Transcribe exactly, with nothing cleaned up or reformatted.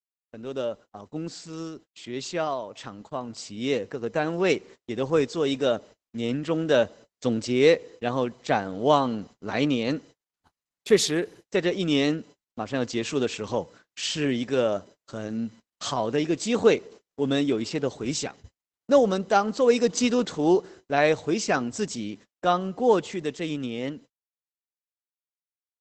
很多的啊公司、学校、厂矿、企业各个单位也都会做一个年终的总结，然后展望来年。确实，在这一年马上要结束的时候，是一个很好的一个机会，我们有一些的回想。那我们当作为一个基督徒来回想自己刚过去的这一年，